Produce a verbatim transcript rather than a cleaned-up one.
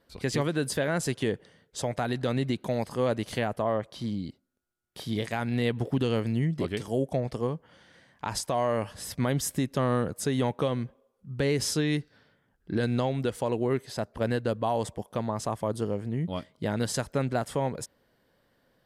Qu'est-ce qu'ils ont fait de différent, c'est qu'ils sont allés donner des contrats à des créateurs qui, qui ramenaient beaucoup de revenus, des okay. gros contrats. À cette heure, même si t'es un... Tu sais, ils ont comme baissé le nombre de followers que ça te prenait de base pour commencer à faire du revenu. Ouais. Il y en a certaines plateformes...